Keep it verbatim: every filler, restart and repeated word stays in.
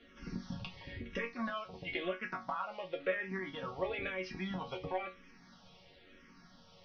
Taking note, you can look at the bottom of the bed here. You get a really nice view of the crust.